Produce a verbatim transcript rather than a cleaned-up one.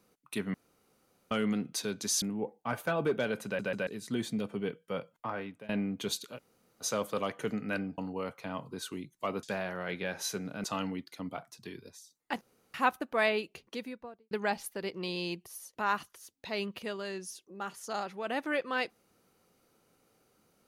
giving me a moment to discern. I felt a bit better today. It's loosened up a bit, but I then just myself that I couldn't then on work out this week by the despair, I guess, and, and time we'd come back to do this. Have the break, give your body the rest that it needs, baths, painkillers, massage, whatever it might be.